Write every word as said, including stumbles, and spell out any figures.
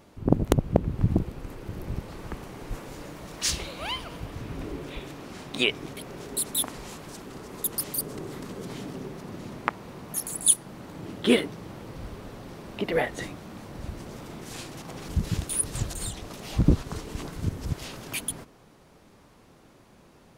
Yeah. Get it. Get the rat thing.